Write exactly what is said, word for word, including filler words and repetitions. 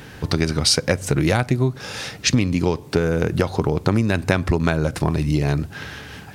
Ott ezek az egyszerű játékok, és mindig ott gyakoroltam. Minden templom mellett van egy ilyen